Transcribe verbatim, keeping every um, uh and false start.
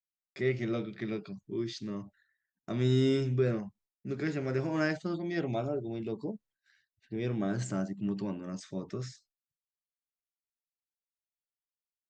Qué, qué loco, qué loco. Uy, no. A mí, bueno, nunca se me dejó una vez pasó con mi hermana, algo muy loco. Que mi hermana estaba así como tomando unas fotos.